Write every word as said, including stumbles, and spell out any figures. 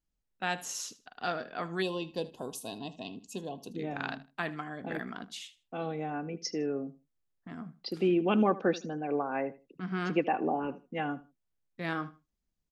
That's a, a really good person, I think, to be able to do yeah. that. I admire it very I, much. Oh yeah, me too. Yeah. To be one more person in their life, mm-hmm. to give that love. Yeah. Yeah.